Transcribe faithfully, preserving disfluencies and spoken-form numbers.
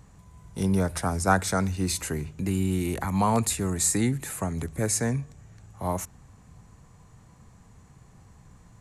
in your transaction history, the amount you received from the person, or